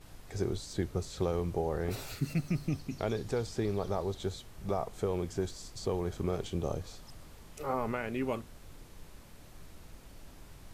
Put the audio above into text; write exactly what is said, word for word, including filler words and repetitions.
because it was super slow and boring. And it does seem like that was just, that film exists solely for merchandise. Oh man, you want